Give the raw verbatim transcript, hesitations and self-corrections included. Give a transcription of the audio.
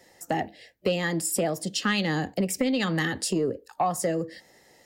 that banned sales to China. And expanding on that too, also